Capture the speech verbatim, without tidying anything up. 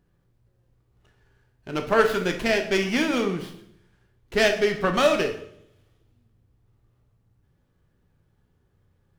And a person that can't be used can't be promoted.